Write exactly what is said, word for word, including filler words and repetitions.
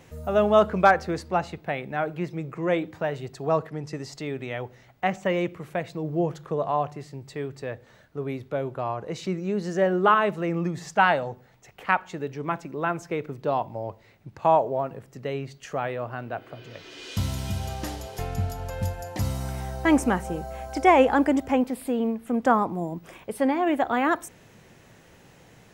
Hello and welcome back to A Splash of Paint. Now it gives me great pleasure to welcome into the studio S A A professional watercolour artist and tutor Louise Bogard, as she uses a lively and loose style to capture the dramatic landscape of Dartmoor in part one of today's Try Your Hand At project. Thanks Matthew. Today I'm going to paint a scene from Dartmoor. It's an area that I absolutely